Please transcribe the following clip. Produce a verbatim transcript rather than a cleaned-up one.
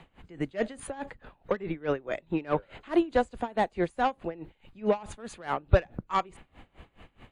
did the judges suck, or did he really win? You know, how do you justify that to yourself when you lost first round, but obviously